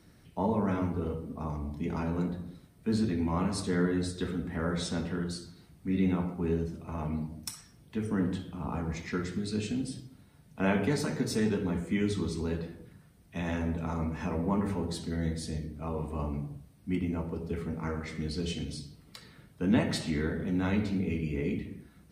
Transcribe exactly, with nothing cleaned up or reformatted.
all around the, um, the island, visiting monasteries, different parish centers, meeting up with um, different uh, Irish church musicians. And I guess I could say that my fuse was lit, and um, had a wonderful experience of um, meeting up with different Irish musicians. The next year, in nineteen eighty-eight,